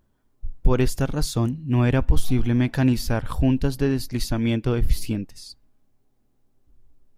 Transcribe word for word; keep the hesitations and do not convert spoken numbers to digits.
Por esta razón no era posible mecanizar juntas de deslizamiento eficientes.